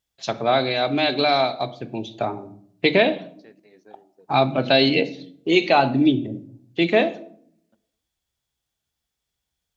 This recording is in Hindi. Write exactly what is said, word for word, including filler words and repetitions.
चकरा गया। अब मैं अगला आपसे पूछता हूँ, ठीक है। चलिए जरूर जरूर। आप बताइए, एक आदमी है, ठीक है,